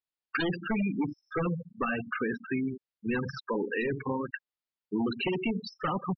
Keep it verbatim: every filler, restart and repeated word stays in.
Presley is served by Presley Municipal Airport, located south of